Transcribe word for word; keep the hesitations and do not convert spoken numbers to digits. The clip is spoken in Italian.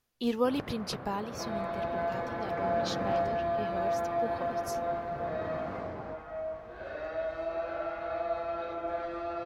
I ruoli principali sono interpretati da Romy Schneider e Horst Buchholz.